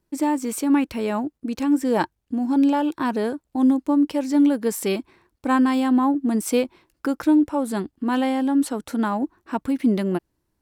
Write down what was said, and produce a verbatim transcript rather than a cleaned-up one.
नैरोजा जिसे मायथाइयाव, बिथांजोआ म'हनलाल आरो अनुपम खेरजों लोगोसे प्राणायामआव मोनसे गोख्रों फावजों मालयालम सावथुनआव हाबफैफिनदोंमोन।